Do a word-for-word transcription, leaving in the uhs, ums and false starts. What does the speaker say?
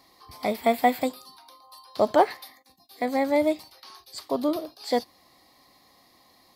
Vai, vai, vai, vai. Opa. Vai, vai, vai, vai. Escudo já...